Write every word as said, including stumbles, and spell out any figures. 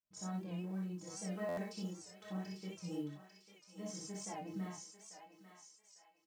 Sunday morning, December thirteenth, twenty fifteen. This is the second mess.